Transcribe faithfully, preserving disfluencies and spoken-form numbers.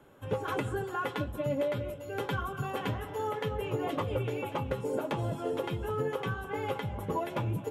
सास लख कहे इतना मैं मोड़ती रही सब दिन आवे कोई